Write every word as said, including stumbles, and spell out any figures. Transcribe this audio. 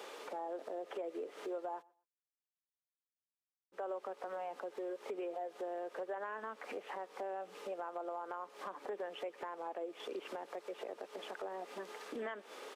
kiegészülve dalokat, amelyek az ő szívéhez közel állnak, és hát nyilvánvalóan a, a közönség számára is ismertek és érdekesek lehetnek. Nem